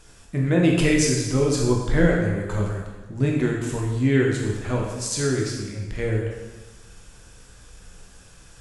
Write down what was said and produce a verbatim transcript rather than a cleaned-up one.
In many cases, those who apparently recovered lingered for years with health seriously impaired.